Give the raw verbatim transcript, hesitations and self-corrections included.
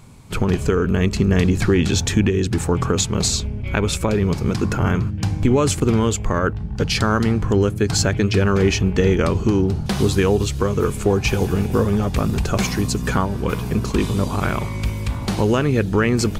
twenty-third, nineteen ninety-three, just two days before Christmas. I was fighting with him at the time. He was, for the most part, a charming, prolific second-generation Dago who was the oldest brother of four children growing up on the tough streets of Collinwood in Cleveland, Ohio. While Lenny had brains